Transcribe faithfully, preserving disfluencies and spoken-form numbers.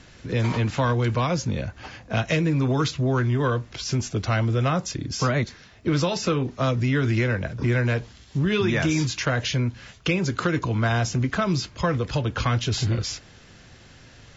in, in faraway Bosnia, uh, ending the worst war in Europe since the time of the Nazis. Right. It was also uh, the year of the Internet. The Internet really yes. gains traction, gains a critical mass, and becomes part of the public consciousness. Mm-hmm.